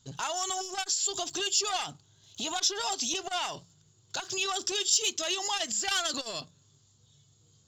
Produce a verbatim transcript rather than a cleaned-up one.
А он у вас, сука, включен! Я ваш рот ебал! Как мне его отключить, твою мать, за ногу?